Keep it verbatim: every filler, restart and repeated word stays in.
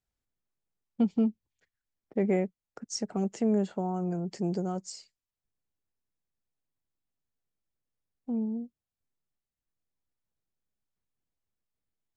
되게, 그치, 강팀류 좋아하면 든든하지. 음,